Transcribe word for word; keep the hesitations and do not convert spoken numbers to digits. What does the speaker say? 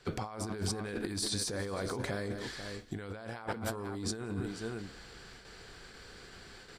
the positives in it is to say, like, okay, you know, that happened for a reason, and